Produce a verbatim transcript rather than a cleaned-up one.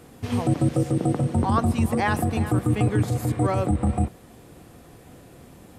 Auntie's asking for fingers to scrub.